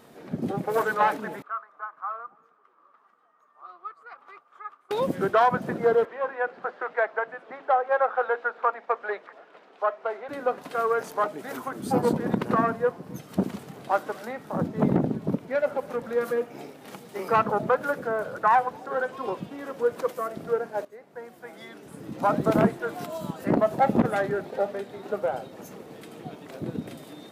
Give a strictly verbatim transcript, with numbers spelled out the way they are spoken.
Will more than likely be coming back home. Well, what's that big truck for? So dames en here, weer eens versoek ek dat dit nie daar enige lid is van die publiek wat by hierdie ligskou is, wat nie goed voel op hierdie stadium. Asseblief, as jy enige probleem het, jy kan onmiddellik na ons storing toe, of stuur 'n boodskap na die storing. Ek het mense hier wat bereid is en wat opgelei is om met die te werk.